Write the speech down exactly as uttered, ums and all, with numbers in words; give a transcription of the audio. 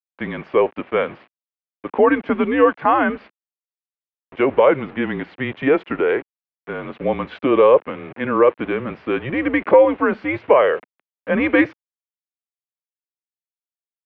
in self-defense. According to the New York Times, Joe Biden was giving a speech yesterday, and this woman stood up and interrupted him and said, "You need to be calling for a ceasefire." And he basically